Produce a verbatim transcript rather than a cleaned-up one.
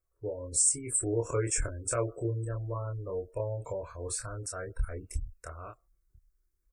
黃師傅去長洲觀音灣路幫個後生仔睇跌打